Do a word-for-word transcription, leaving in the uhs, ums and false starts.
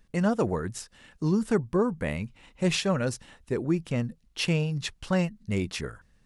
In other words, Luther Burbank has shown us that we can change plant nature.